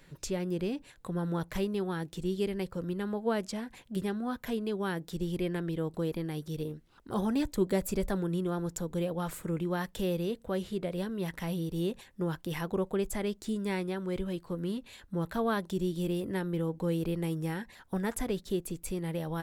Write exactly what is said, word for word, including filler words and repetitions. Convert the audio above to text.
Kauntĩ ya Nyeri kuma mwaka-inĩ wa ngiri igĩrĩ na ikũmi na mũgwanja nginya mwaka-inĩ wa ngiri igĩrĩ na mĩrongo ĩrĩ na igĩrĩ. Oho nĩ atungatire ta mũnini wa mũtongoria wa bũrũri wa kerĩ kwa ihinda rĩa mĩaka ĩrĩ, no akĩhagũrwo kũrĩ tarĩki inyanya mweri wa ikũmi mwaka wa ngiri igĩrĩ na mĩrongo ĩrĩ na inya, ona tarĩki ĩtĩtĩna rĩa